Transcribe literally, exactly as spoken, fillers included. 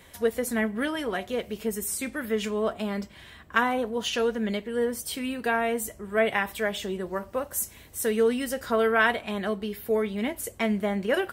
with this, and I really like it because it's super visual, and I will show the manipulators to you guys right after I show you the workbooks. So you'll use a color rod and it'll be four units, and then the other